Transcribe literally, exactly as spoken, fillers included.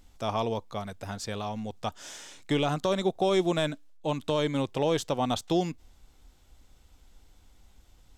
tai haluakaan, että hän siellä on, mutta kyllähän toi niin kuin Koivunen on toiminut loistavana stunt